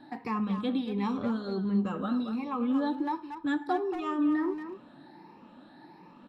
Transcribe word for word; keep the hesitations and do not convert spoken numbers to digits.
อาการมันก็ดีนะเออมันแบบว่ามีให้เราเลือกเนาะน้ำต้มยำน้ำ